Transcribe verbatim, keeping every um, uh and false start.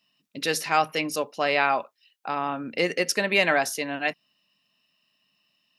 and just how things will play out. Um, it, it's going to be interesting. And I